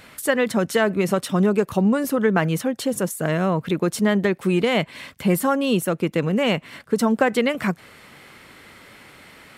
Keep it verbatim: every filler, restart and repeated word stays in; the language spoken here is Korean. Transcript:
확산을 저지하기 위해서 저녁에 검문소를 많이 설치했었어요. 그리고 지난달 구 일에 대선이 있었기 때문에 그 전까지는 각